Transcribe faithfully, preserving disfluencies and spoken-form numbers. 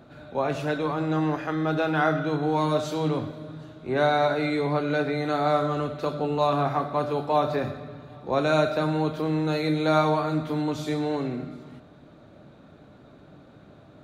وأشهد أن محمدًا عبده ورسوله يا أيها الذين آمنوا اتقوا الله حق تقاته ولا تموتن إلا وأنتم مسلمون